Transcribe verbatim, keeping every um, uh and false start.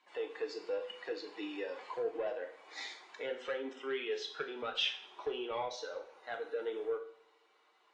thing because of the because of the uh, cold weather. And frame three is pretty much clean also. Haven't done any work